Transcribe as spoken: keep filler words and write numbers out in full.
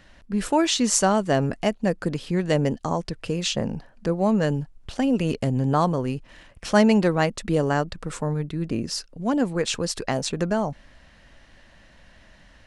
Before she saw them, Edna could hear them in altercation, the woman, plainly an anomaly, claiming the right to be allowed to perform her duties, one of which was to answer the bell.